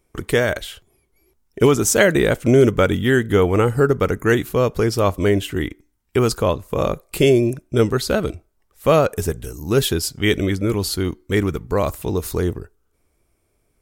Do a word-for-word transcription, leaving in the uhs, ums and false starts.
the cash. It was a Saturday afternoon about a year ago when I heard about a great pho place off Main Street. It was called Pho King Number seven. Pho is a delicious Vietnamese noodle soup made with a broth full of flavor.